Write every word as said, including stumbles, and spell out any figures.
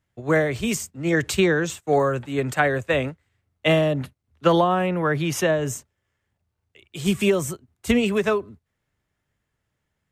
where he's near tears for the entire thing. And the line where he says he feels, to me, without